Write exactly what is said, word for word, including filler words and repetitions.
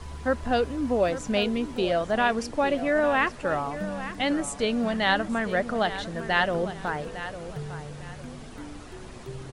Her potent voice made me feel that I was quite a hero after all, and the sting went out of my recollection of that old fight.